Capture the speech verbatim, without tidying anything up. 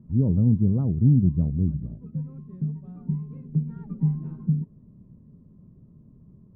Violão de Laurindo de Almeida.